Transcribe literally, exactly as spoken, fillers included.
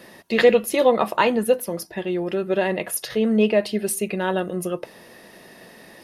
Die Reduzierung auf eine Sitzungsperiode würde ein extrem negatives Signal an unsere